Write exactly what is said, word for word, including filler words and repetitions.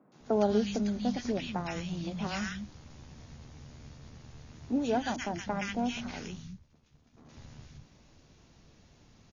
ตัวลิฟต์ตรงนี้ก็จะเปลี่ยนไปเห็นไหมคะนี่คือลักษณะของการแก้ไข